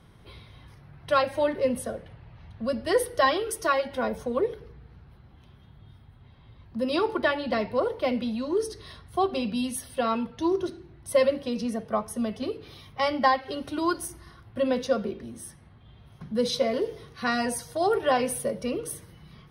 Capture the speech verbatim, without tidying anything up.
trifold insert. With this tying style trifold, the Neoputani diaper can be used for babies from two to seven kilograms approximately, and that includes premature babies. The shell has four rise settings